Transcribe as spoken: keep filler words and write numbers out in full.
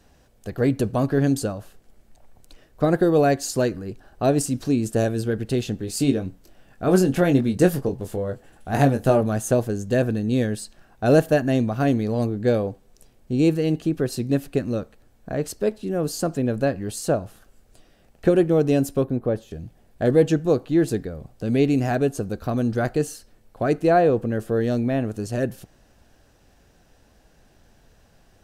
The great debunker himself. Kronecker relaxed slightly, obviously pleased to have his reputation precede him. I wasn't trying to be difficult before. I haven't thought of myself as Devon in years. I left that name behind me long ago. He gave the innkeeper a significant look. I expect you know something of that yourself. Code ignored the unspoken question. I read your book years ago, The Mating Habits of the Common Dracus. Quite the eye-opener for a young man with his head full.